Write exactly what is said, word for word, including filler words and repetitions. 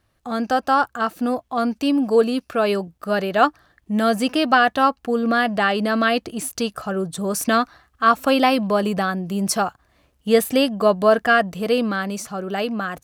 अन्ततः आफ्नो अन्तिम गोली प्रयोग गरेर नजिकैबाट पुलमा डाइनामाइट स्टिकहरू झोस्न आफैलाई बलिदान दिन्छ, यसले गब्बरका धेरै मानिसहरूलाई मार्छ।